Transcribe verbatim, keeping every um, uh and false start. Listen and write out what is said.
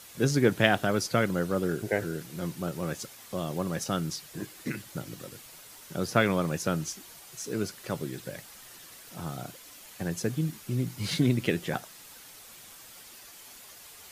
This is a good path. I was talking to my brother, okay. or my, one of my uh, one of my sons, not my brother. I was talking to one of my sons. It was a couple years back, uh, and I said, "You, you need, you need to get a job."